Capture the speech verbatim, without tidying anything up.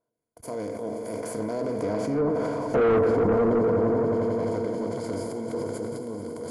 sabe, o extremadamente ácido o extremadamente